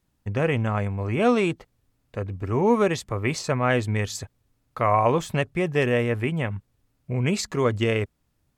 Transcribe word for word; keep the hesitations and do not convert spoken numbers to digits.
darinājumu lielīt, tad brūveris pavisam aizmirsa, kā alus nepiederēja viņam un izskroģēja